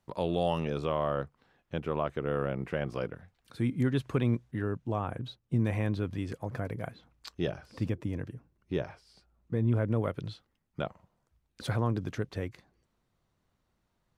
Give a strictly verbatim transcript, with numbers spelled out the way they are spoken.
along as our interlocutor and translator. So you're just putting your lives in the hands of these al-Qaeda guys? Yes. To get the interview? Yes. And you had no weapons? No. So how long did the trip take?